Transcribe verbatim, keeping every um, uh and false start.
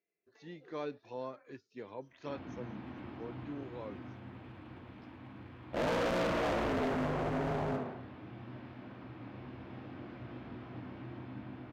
Tegucigalpa ist die Hauptstadt von Honduras.